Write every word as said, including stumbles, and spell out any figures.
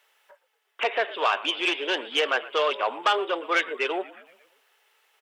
텍사스와 미주리 주는 이에 맞서 연방정부를 상대로